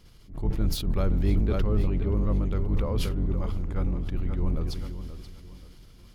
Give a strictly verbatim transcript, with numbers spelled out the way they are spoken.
Koblenz zu bleiben, wegen der tollen Region, weil man da gute Ausflüge machen kann und die Region als